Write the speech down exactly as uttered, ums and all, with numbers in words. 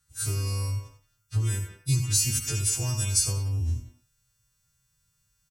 că inclusiv telefoanele sau